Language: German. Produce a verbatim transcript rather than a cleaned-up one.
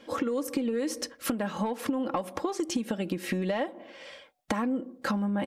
losgelöst von der Hoffnung auf positivere Gefühle, dann kommen wir